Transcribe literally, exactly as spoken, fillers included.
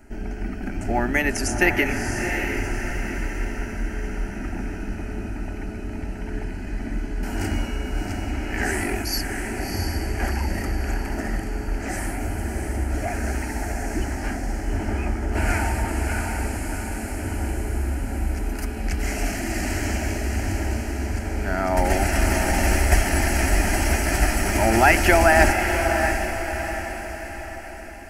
Four minutes is ticking. There he is. Now, don't light your ass.